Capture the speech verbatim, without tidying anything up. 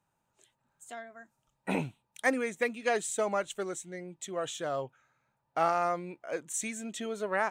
Start over. Anyways, thank you guys so much for listening to our show. Um, season two is a wrap.